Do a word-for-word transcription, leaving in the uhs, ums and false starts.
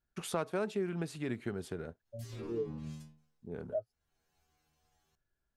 buçuk saat falan çevrilmesi gerekiyor mesela. Yani.